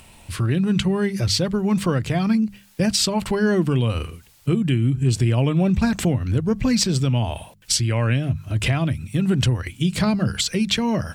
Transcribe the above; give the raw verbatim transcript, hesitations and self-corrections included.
For inventory, a separate one for accounting? That's software overload. Odoo is the all-in-one platform that replaces them all. C R M, accounting, inventory, e-commerce, H R,